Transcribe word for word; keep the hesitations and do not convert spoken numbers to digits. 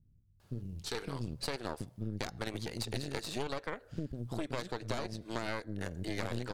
zeven komma vijf. zeven komma vijf. Ja, ben ik met je eens. Het is heel lekker. Goede prijskwaliteit, maar ja, je